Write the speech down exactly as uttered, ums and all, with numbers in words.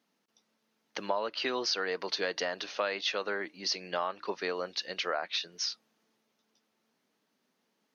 The molecules are able to identify each other using non-covalent interactions.